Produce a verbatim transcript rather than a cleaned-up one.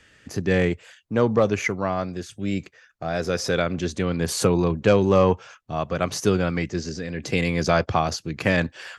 today. No brother Sharon this week. Uh, as I said, I'm just doing this solo dolo, uh, but I'm still going to make this as entertaining as I possibly can.